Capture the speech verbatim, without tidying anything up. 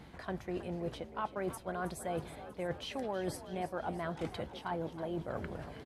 country in which it operates, went on to say their chores never amounted to child labor.